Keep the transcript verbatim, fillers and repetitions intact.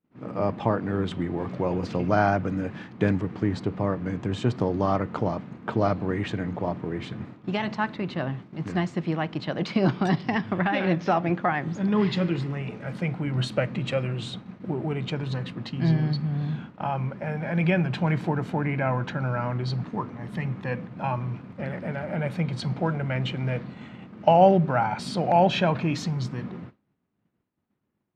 uh, partners. We work well with the lab and the Denver Police Department. There's just a lot of collab collaboration and cooperation. You got to talk to each other. It's yeah. nice if you like each other too, right? Yeah. In solving crimes. And know each other's lane. I think we respect each other's, what each other's expertise mm-hmm. is. Um, and, and again, the twenty-four to forty-eight hour turnaround is important. I think that, um, and, and, I, and I think it's important to mention that all brass, so all shell casings that